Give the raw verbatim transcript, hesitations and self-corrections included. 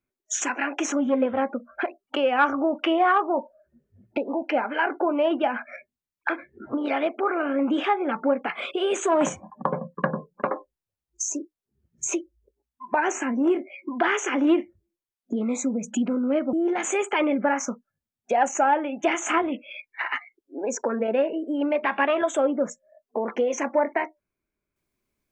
Sabrán que soy el Lebrato. ¿Qué hago? ¿Qué hago? Tengo que hablar con ella. Ah, miraré por la rendija de la puerta. ¡Eso es! Sí, sí. Va a salir, va a salir. Tiene su vestido nuevo y la cesta en el brazo. Ya sale, ya sale. Me esconderé y me taparé los oídos, porque esa puerta